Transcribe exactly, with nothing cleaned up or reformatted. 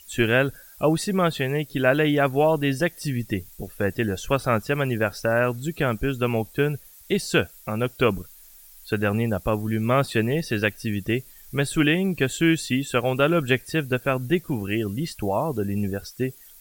Turel a aussi mentionné qu'il allait y avoir des activités pour fêter le soixantième anniversaire du campus de Moncton, et ce, en octobre. Ce dernier n'a pas voulu mentionner ces activités, mais souligne que ceux-ci seront dans l'objectif de faire découvrir l'histoire de l'université